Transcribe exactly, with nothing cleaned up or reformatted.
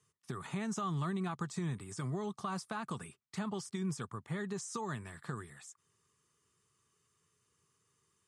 Through hands-on learning opportunities and world-class faculty, Temple students are prepared to soar in their careers.